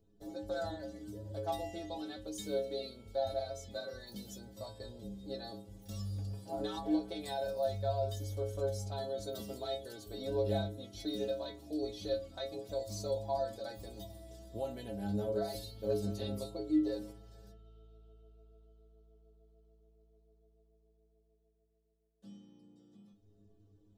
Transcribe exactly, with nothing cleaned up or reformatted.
there are a couple people in episode being badass veterans and fucking, you know, not looking at it like, oh, this is for first timers and open micers, but you look yeah. at it, you treated it like, holy shit, I can kill so hard that I can. One minute, man, that was right. that was intense. And look what you did.